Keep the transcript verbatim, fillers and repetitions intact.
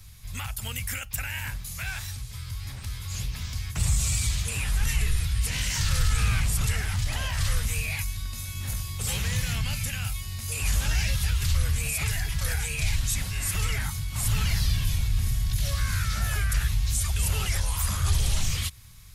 まともに食らったな。おめえら待ってな。